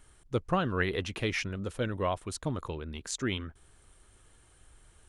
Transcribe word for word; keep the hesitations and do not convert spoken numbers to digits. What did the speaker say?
The primary education of the phonograph was comical in the extreme.